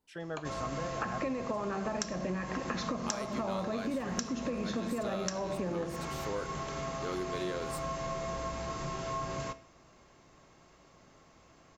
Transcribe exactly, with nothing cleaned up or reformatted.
Stream every Sunday. Azkeneko aldarrikapenak asko zabaltzea baitira ikuspegi sozialari dagokionez. Short yoga videos.